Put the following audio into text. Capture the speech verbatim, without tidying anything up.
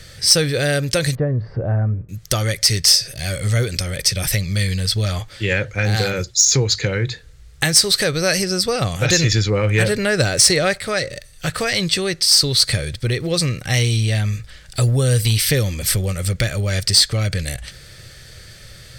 So um, Duncan Jones um, directed, uh, wrote and directed, I think, Moon as well. Yeah, and um, uh, Source Code. And Source Code, was that his as well? That's I didn't, his as well, yeah. I didn't know that. See, I quite I quite enjoyed Source Code, but it wasn't a um, a worthy film, for want of a better way of describing it.